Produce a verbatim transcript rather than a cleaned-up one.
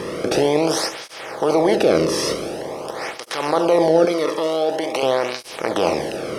the teams, or the weekends. Come Monday morning, it all began again.